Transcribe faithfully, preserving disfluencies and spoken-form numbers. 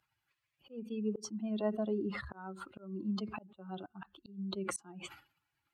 Heddiw bydd y tymheredd ar ei uchaf rhwng un deg pedwar ac un deg saith.